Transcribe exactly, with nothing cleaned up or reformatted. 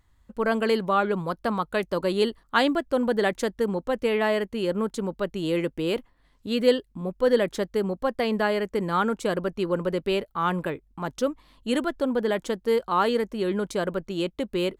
புறங்களில் வாழும் மொத்த மக்கள் தொகையில் ஐம்பத்தொன்பது லட்சத்து முப்பத்தேழாயிரத்து எரநூற்று முப்பத்தி ஏழு பேர், இதில் முப்பது லட்சத்து முப்பத்தைந்தாயிரத்து நானூற்று அறுபத்தி ஒன்பது பேர் ஆண்கள் மற்றும் இருபத்தொன்பது லட்சத்து ஆயிரத்து எழுநூற்று அறுபத்தி எட்டு பேர்